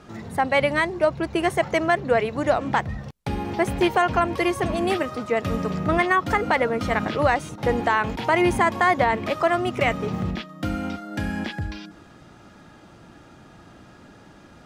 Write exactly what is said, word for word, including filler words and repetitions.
sampai dengan dua puluh tiga September dua ribu dua puluh empat. Festival Kelam Tourism ini bertujuan untuk mengenalkan pada masyarakat luas tentang pariwisata dan ekonomi kreatif.